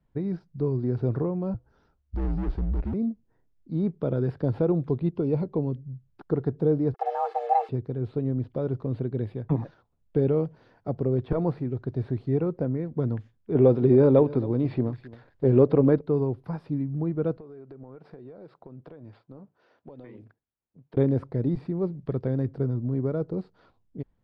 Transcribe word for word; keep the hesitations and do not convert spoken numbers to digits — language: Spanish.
París, dos días en Roma, dos días en Berlín. Y para descansar un poquito, ya como creo que tres días en Grecia, que era el sueño de mis padres conocer Grecia. Pero aprovechamos y lo que te sugiero también, bueno, la, la idea del auto es buenísima. El otro método fácil y muy barato de, de moverse allá es con trenes, ¿no? Bueno, hay trenes carísimos, pero también hay trenes muy baratos.